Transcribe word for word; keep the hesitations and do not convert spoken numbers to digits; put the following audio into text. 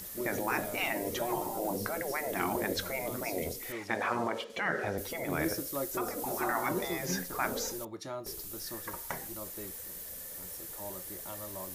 His left hand jaw from a good window and screen cleaning, and how much dirt has accumulated. Like Some there's, people there's wonder what these clips, you know, which adds to the sort of, you know, the, as they call it, the analog